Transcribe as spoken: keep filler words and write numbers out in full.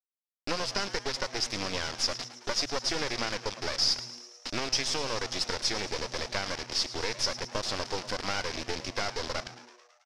Nonostante questa testimonianza, la situazione rimane complessa. Non ci sono registrazioni delle telecamere di sicurezza che possano confermare l'identità del rapinato.